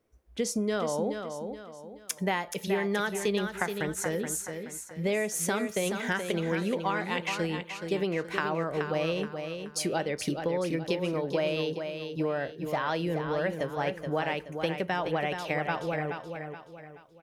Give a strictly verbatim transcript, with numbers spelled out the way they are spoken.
Just know, just know that if that you're not if you're setting not preferences, preferences, there's something, something happening where you are actually, actually giving your power, your power away, away to other people. To other you're people. Giving you're away, away your, your value and worth of like what I think about, what I care about, what I